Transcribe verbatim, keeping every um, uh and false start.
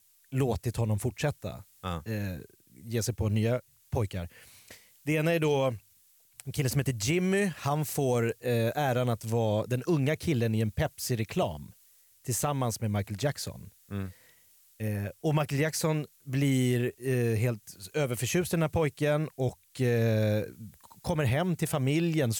låtit honom fortsätta ja. eh, ge sig på nya pojkar. Det ena är då en kille som heter Jimmy. Han får eh, äran att vara den unga killen i en Pepsi-reklam tillsammans med Michael Jackson. Mm. Eh, och Michael Jackson blir eh, helt överförtjust i den här pojken och eh, kommer hem till familjen,